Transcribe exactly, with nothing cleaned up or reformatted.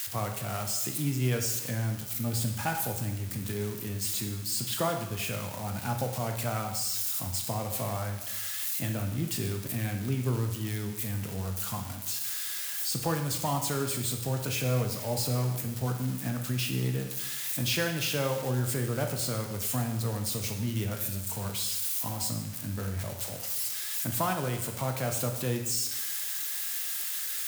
podcasts, the easiest and most impactful thing you can do is to subscribe to the show on Apple Podcasts, on Spotify, and on YouTube, and leave a review and or comment. Supporting the sponsors who support the show is also important and appreciated. And sharing the show or your favorite episode with friends or on social media is, of course, awesome and very helpful. And finally, for podcast updates,